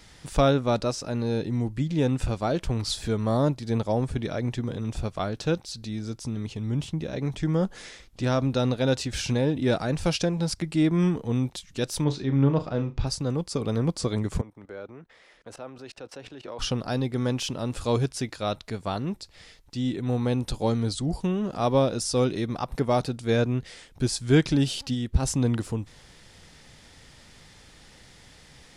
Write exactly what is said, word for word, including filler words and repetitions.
Fall war das eine Immobilienverwaltungsfirma, die den Raum für die EigentümerInnen verwaltet. Die sitzen nämlich in München, die Eigentümer. Die haben dann relativ schnell ihr Einverständnis gegeben und jetzt muss eben nur noch ein passender Nutzer oder eine Nutzerin gefunden werden. Es haben sich tatsächlich auch schon einige Menschen an Frau Hitzigrad gewandt, die im Moment Räume suchen, aber es soll eben abgewartet werden, bis wirklich die passenden gefunden werden.